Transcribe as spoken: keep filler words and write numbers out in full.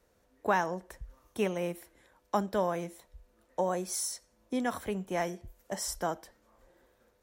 Gweld, gilydd, ond oedd, oes, un o'ch ffrindiau, ystod.